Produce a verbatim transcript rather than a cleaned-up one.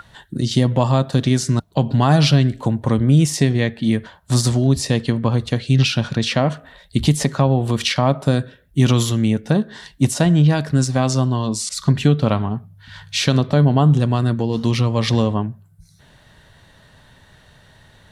Є багато різних обмежень, компромісів, як і в звуці, як і в багатьох інших речах, які цікаво вивчати і розуміти. І це ніяк не зв'язано з комп'ютерами, що на той момент для мене було дуже важливим.